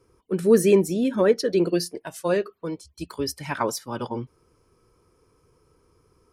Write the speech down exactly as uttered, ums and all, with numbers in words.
Und wo sehen Sie heute den größten Erfolg und die größte Herausforderung?